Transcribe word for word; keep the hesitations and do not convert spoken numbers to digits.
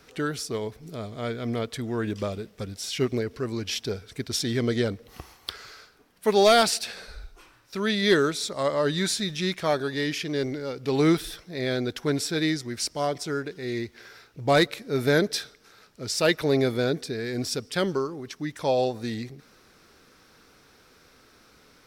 So uh, I, I'm not too worried about it, but it's certainly a privilege to get to see him again. For the last three years, our, our U C G congregation in uh, Duluth and the Twin Cities, we've sponsored a bike event, a cycling event in September, which we call the